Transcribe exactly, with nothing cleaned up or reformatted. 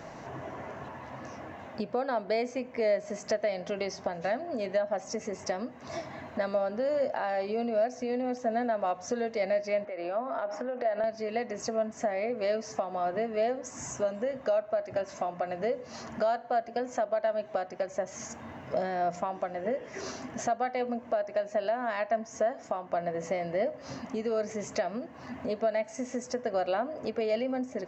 இப்போ நான் பேசிக் சிஸ்டத்தை இன்ட்ரடியூஸ் பண்ணுறேன். இதுதான் ஃபஸ்ட்டு சிஸ்டம். நம்ம வந்து யூனிவர்ஸ் யூனிவர்ஸ்னால் நம்ம அப்சல்யூட் எனர்ஜின்னு தெரியும். அப்சல்யூட் எனர்ஜியில் டிஸ்டர்பன்ஸ் ஆகி வேவ்ஸ் ஃபார்ம் ஆகுது. வேவ்ஸ் வந்து காட் பார்ட்டிகல்ஸ் ஃபார்ம் பண்ணுது. காட் பார்ட்டிகல்ஸ் சபாட்டாமிக் பார்ட்டிகல்ஸை ஃபார்ம் பண்ணுது. சபாட்டாமிக் பார்ட்டிகல்ஸ் எல்லாம் ஆட்டம்ஸை ஃபார்ம் பண்ணுது சேர்ந்து. இது ஒரு சிஸ்டம். இப்போ நெக்ஸ்ட் சிஸ்டத்துக்கு வரலாம். இப்போ எலிமெண்ட்ஸ் இருக்கு.